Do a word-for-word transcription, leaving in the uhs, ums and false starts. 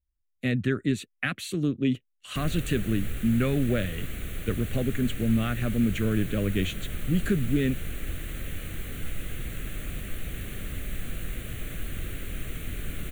And there is absolutely, positively no way that Republicans will not have a majority of delegations. We could win.